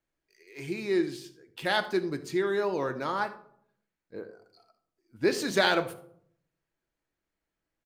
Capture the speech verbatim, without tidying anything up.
he is captain material or not. Uh, this is Adam